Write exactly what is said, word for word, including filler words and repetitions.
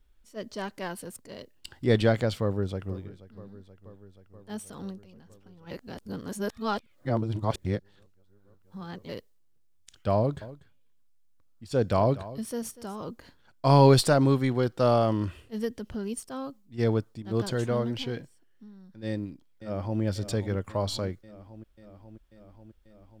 Said Jackass is good. Yeah, Jackass Forever is like really good. Mm-hmm. That's the only thing that's playing right now. Goodness, that's what. Yeah, but yeah. What? It. Dog. You said dog. It says dog. Oh, it's that movie with um. Is it the police dog? Yeah, with the that military dog and shit. Mm. And then uh, homie has to take it across like. Uh, homie, uh, homie, uh, homie, uh, homie.